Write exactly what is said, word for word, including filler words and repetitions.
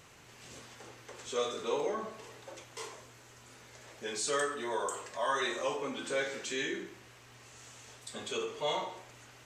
Shut the door. Insert your already open detector tube into the pump